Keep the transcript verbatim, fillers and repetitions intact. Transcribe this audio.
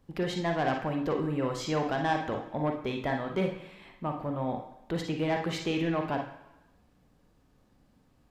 勉強しながらポイント運用をしようかなと思っていたので、まあ、このどうして下落しているのか